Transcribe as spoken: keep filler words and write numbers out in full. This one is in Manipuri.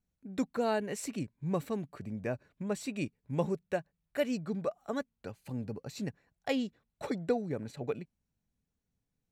ꯗꯨꯀꯥꯟ ꯑꯁꯤꯒꯤ ꯃꯐꯝ ꯈꯨꯗꯤꯡꯗ ꯃꯁꯤꯒꯤ ꯃꯍꯨꯠꯇ ꯀꯔꯤꯒꯨꯝꯕ ꯑꯃꯠꯇ ꯐꯪꯗꯕ ꯑꯁꯤꯅ ꯑꯩ ꯈꯣꯏꯗꯧ ꯌꯥꯝꯅ ꯁꯥꯎꯒꯠꯂꯤ꯫